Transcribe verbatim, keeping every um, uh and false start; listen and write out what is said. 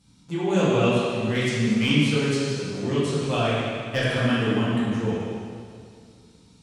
The oil wells embracing the main sources of the world's supply have come under one control.